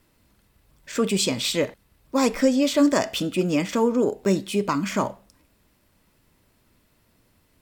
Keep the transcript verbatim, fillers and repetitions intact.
数据显示，外科医生的平均年收入位居榜首。